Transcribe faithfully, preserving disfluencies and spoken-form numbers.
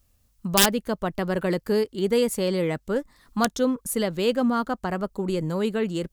பாதிக்கப்பட்டவர்களுக்கு இதய செயலிழப்பு மற்றும் சில வேகமாக பரவக்கூடிய நோய்கள் ஏற்படும்.